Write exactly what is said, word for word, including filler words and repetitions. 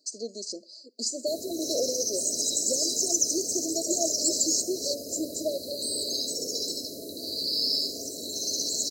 için. İşte zaten bu da önemli. Yani sen ilk kadında bir erkeğin hiçbir kültürel